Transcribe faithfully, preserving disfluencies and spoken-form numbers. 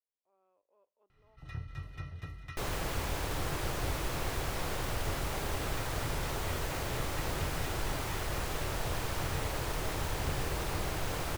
одного.